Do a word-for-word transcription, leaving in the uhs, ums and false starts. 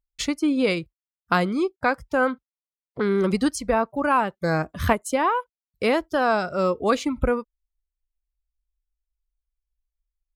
пишите ей. Они как-то м, ведут себя аккуратно, хотя это э, очень... Пров...